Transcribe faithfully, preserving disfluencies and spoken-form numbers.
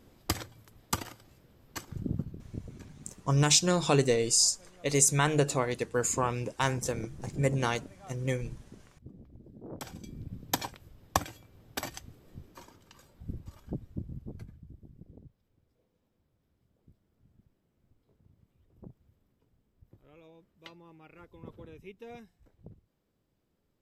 On national holidays, it is mandatory to perform the anthem at midnight and noon. Ahora lo vamos a amarrar con una cuerdecita.